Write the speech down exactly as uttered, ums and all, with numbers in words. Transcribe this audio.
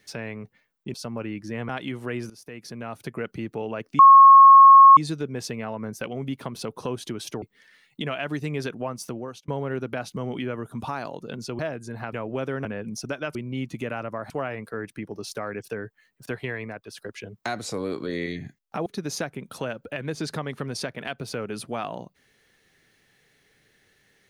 saying if somebody examine, you've raised the stakes enough to grip people. Like these, these are the missing elements that when we become so close to a story, you know, everything is at once the worst moment or the best moment we've ever compiled. And so heads and have, you know, whether or not it. And so that, that's what we need to get out of our, that's where I encourage people to start if they're, if they're hearing that description. Absolutely. I went to the second clip, and this is coming from the second episode as well.